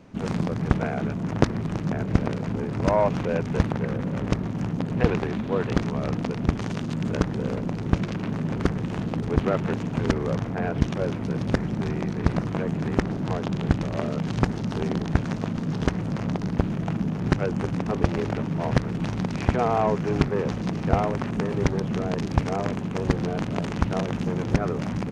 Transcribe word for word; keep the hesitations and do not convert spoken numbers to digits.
just look at that. And, and uh, the law said that uh, Kennedy's wording was that, that uh, with reference to uh, past presidencies, the, the executive appointments are the president coming into office shall do this, shall extend in this right, shall extend in that right, shall extend in the other right.